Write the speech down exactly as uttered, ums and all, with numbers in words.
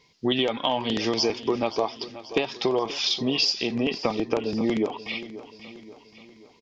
William Henry Joseph Bonaparte Bertholoff Smith est né dans l'État de New York.